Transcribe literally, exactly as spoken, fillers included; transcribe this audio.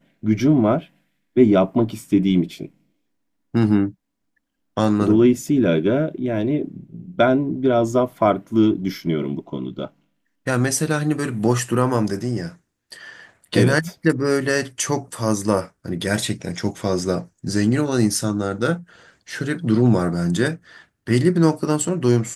gücüm var ve yapmak istediğim için. Hı hı. Anladım. Dolayısıyla aga yani ben biraz daha farklı düşünüyorum bu konuda. Ya mesela hani böyle boş duramam dedin ya. Evet. Genellikle böyle çok fazla hani gerçekten çok fazla zengin olan insanlarda şöyle bir durum var bence. Belli bir noktadan sonra doyumsuz